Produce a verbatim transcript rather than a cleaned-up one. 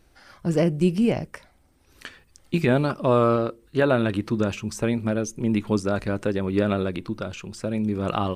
Az eddigiek? Igen, a jelenlegi tudásunk szerint, mert ezt mindig hozzá kell tegyem, hogy jelenlegi tudásunk szerint, mivel áll